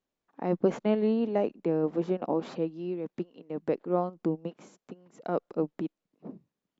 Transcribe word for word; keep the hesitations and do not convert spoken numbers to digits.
I personally like the version of Shaggy rapping in the background to mix things up a bit